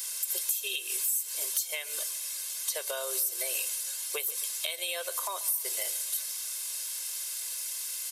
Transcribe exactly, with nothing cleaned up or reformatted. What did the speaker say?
the T's in Tim Tebow's name with any other consonant?